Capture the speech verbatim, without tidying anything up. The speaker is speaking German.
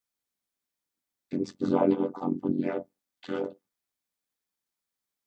Insbesondere komponierte